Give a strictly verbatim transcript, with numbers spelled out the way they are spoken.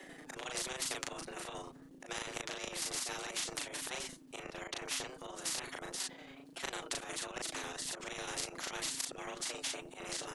What is most important of all, the man who believes in salvation through faith in the redemption or the sacraments cannot devote all his powers to realizing Christ's moral teaching in his life.